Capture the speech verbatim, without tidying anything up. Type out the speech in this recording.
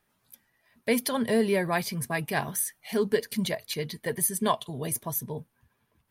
Based on earlier writings by Gauss, Hilbert conjectured that this is not always possible.